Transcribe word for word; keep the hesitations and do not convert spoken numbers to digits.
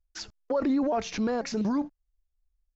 What do you watch, Max and Roop?